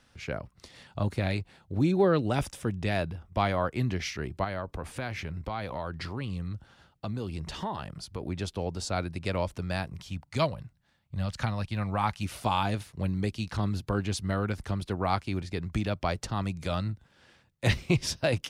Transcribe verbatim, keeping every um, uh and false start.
show. Okay, we were left for dead by our industry, by our profession, by our dream a million times, but we just all decided to get off the mat and keep going. You know, it's kind of like, you know, in Rocky five, when Mickey comes, Burgess Meredith comes to Rocky when he's getting beat up by Tommy Gunn. And he's like,